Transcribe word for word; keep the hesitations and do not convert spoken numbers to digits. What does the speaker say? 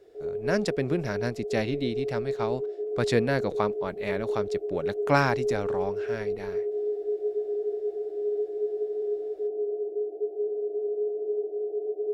นั่นจะเป็นพื้นฐานทางจิตใจที่ดีที่ทำให้เขาเผชิญหน้ากับความอ่อนแอและความเจ็บปวดและกล้าที่จะร้องไห้ได้